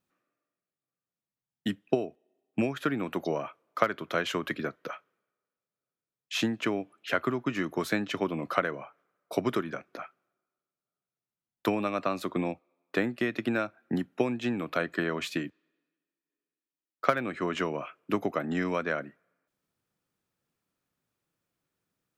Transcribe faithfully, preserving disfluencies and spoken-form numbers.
一方、もう一人の男は彼と対照的だった。身長ひゃくろくじゅうごセンチほどの彼は小太りだった。胴長短足の典型的な日本人の体型をしている。彼の表情はどこか柔和であり、